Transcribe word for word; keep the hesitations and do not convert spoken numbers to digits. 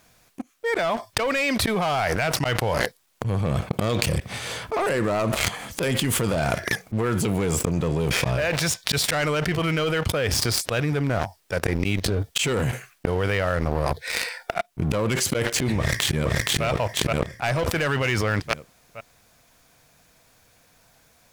you know, don't aim too high. That's my point. Uh-huh. Okay. All right, Rob. Thank you for that. Words of wisdom to live by. Uh, just, just trying to let people to know their place. Just letting them know that they need to sure know where they are in the world. Uh, don't expect too much. Yep. Well, yep. I hope that everybody's learned. Yep.